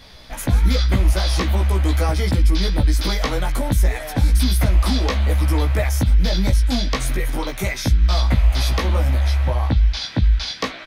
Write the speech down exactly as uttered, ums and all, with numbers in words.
Jednou za život to dokážeš nečumět na displej, ale na koncert zůstaň cool, jako dole bez, neměř úspěch podle cash, uh, když podlehneš, wow.